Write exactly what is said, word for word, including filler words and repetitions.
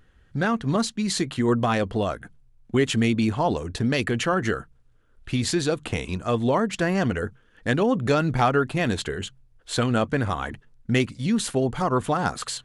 Mount must be secured by a plug, which may be hollowed to make a charger. Pieces of cane of large diameter and old gunpowder canisters, sewn up in hide, make useful powder flasks.